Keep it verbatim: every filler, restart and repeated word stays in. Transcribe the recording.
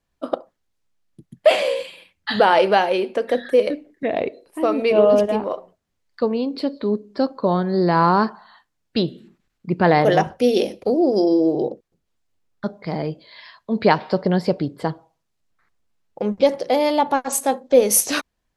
Vai, vai, tocca a te. Ok, Fammi allora l'ultimo. comincia tutto con la P di Con la Palermo. P. Uh, Ok, un piatto che non sia pizza. un piatto... È la pasta al pesto.